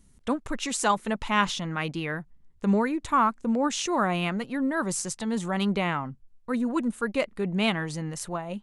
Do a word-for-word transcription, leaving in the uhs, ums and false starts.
Don't put yourself in a passion, my dear. The more you talk, the more sure I am that your nervous system is running down, or you wouldn't forget good manners in this way.